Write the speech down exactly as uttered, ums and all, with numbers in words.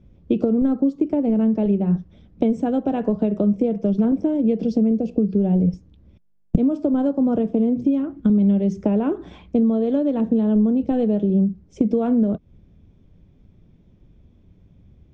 y con una acústica de gran calidad, pensado para acoger conciertos, danza y otros eventos culturales. Hemos tomado como referencia, a menor escala, el modelo de la Filarmónica de Berlín, situando